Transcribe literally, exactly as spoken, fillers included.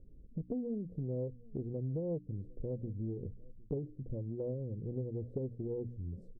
What they wanted to know was an American's point of view, based upon law and innovative social relations.